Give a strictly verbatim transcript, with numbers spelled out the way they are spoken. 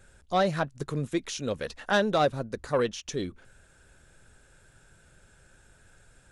I had the conviction of it, and I've had the courage too.